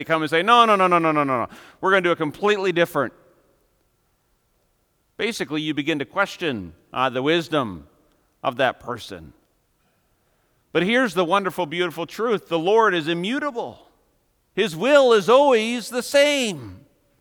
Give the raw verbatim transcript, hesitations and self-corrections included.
They come and say, no, no, no, no, no, no, no, no. We're going to do it completely different. Basically, you begin to question uh, the wisdom of that person. But here's the wonderful, beautiful truth. The Lord is immutable. His will is always the same.